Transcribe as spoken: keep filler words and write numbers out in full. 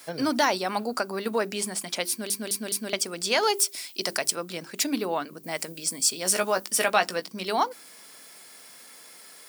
Ну да, я могу как бы любой бизнес начать с нуля, с нуля, с нуля, с нуля его делать, и такая, типа, блин, хочу миллион вот на этом бизнесе. Я заработ- зарабатываю этот миллион.